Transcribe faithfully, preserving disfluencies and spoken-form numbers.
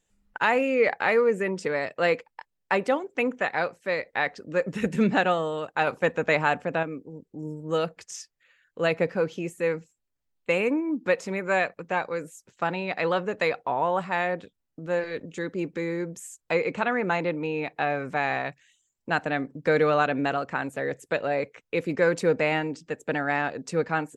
I I was into it. Like, I don't think the outfit, actually, the, the metal outfit that they had for them looked like a cohesive thing, but to me that that was funny. I love that they all had the droopy boobs. I, it kind of reminded me of uh not that I go to a lot of metal concerts, but like if you go to a band that's been around to a con